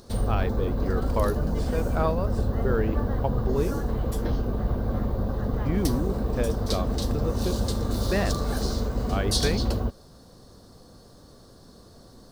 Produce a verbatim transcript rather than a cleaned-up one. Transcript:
I beg your pardon, said Alice, very humbly. You had gotten to the fifth then, I think.